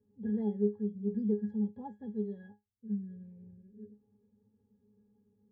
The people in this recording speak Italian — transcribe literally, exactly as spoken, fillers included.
Breve quindi, video che sono apposta per, mhmm